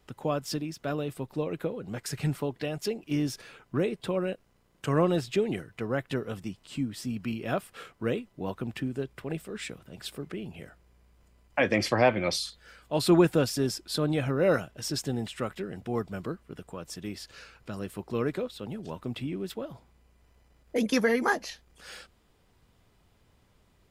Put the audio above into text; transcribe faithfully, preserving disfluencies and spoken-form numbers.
the Quad Cities Ballet Folklorico and Mexican folk dancing is Ray Torre Torones Junior, director of the Q C B F. Ray, welcome to the twenty-first show. Thanks for being here. Hi, thanks for having us. Also with us is Sonia Herrera, assistant instructor and board member for the Quad Cities Ballet Folklorico. Sonia, welcome to you as well. Thank you very much.